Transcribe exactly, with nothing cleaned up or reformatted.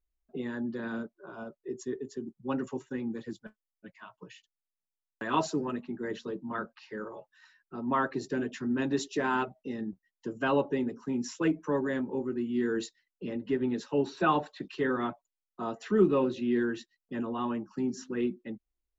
and uh, uh, it's, a, it's a wonderful thing that has been accomplished. I also want to congratulate Mark Carroll. Uh, Mark has done a tremendous job in developing the Clean Slate program over the years and giving his whole self to Cara uh, through those years and allowing Clean Slate and